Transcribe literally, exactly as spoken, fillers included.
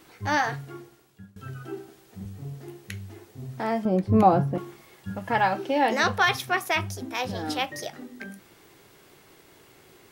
Ah. Ah, gente, mostra. O karaokê, olha. Não pode passar aqui, tá, gente? É aqui, ó.